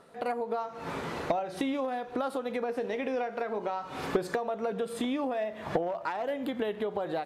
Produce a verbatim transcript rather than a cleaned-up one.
होगा और सी यू है प्लस होने की वजह से नेगेटिव ट्रैक होगा, तो इसका मतलब जो सी यू है वो आयरन की प्लेट के ऊपर जाकर